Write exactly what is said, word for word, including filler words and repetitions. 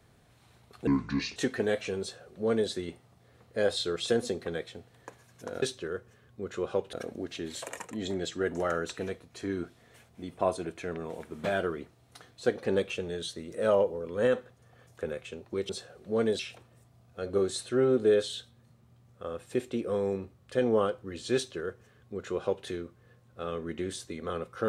Just two connections. One is the S or sensing connection, uh, resistor, which will help, to, uh, which is using this red wire is connected to the positive terminal of the battery. Second connection is the L or lamp connection, which is, one is uh, goes through this uh, fifty ohm ten watt resistor, which will help to uh, reduce the amount of current